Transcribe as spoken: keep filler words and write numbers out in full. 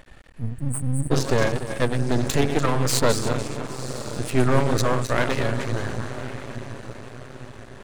was dead, having been taken on suddenly. The funeral was on Friday afternoon.